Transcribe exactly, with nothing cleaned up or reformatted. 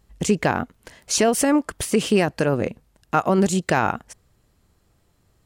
Říká, šel jsem k psychiatrovi a on říká,